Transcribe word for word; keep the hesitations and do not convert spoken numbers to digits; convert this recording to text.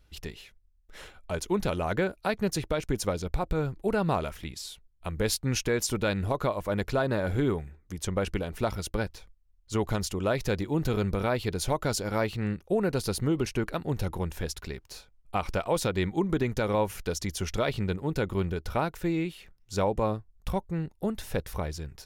Richtig. Als Unterlage eignet sich beispielsweise Pappe oder Malervlies. Am besten stellst du deinen Hocker auf eine kleine Erhöhung, wie zum Beispiel ein flaches Brett. So kannst du leichter die unteren Bereiche des Hockers erreichen, ohne dass das Möbelstück am Untergrund festklebt. Achte außerdem unbedingt darauf, dass die zu streichenden Untergründe tragfähig, sauber, trocken und fettfrei sind.